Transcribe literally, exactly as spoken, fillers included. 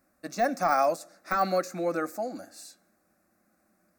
the Gentiles, how much more their fullness?